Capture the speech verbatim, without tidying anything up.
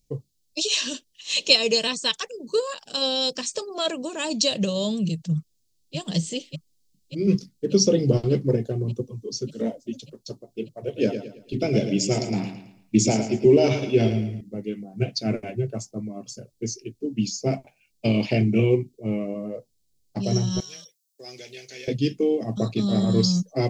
Iya, kayak ada rasa kan gue eh, customer, gue raja dong gitu. Ya nggak sih? Hmm, itu sering banget mereka nuntut untuk segera dicepet-cepetin. Padahal ya kita nggak bisa. Nah, di saat itulah yang bagaimana caranya customer service itu bisa uh, handle uh, apa Ya, namanya pelanggan yang kayak gitu. Apa kita harus uh,